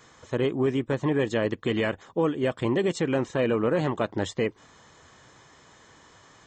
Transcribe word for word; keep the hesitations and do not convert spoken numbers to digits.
wezipesini berja edip gelýär. Ol ýakynda geçirilen saýlawlara hem gatnaşdy.